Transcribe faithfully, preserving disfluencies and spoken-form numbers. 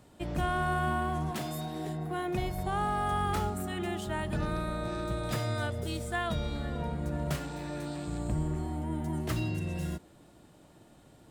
Quoi m'efface le chagrin a pris sa route.